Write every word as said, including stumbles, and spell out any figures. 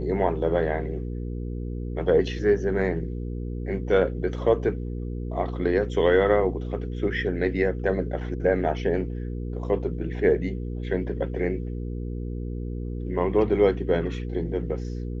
ايه معلبة يعني؟ ما بقتش زي زمان. انت بتخاطب عقليات صغيرة وبتخاطب سوشيال ميديا بتعمل افلام عشان تخاطب الفئة دي عشان تبقى ترند. الموضوع دلوقتي بقى مش ترندات بس.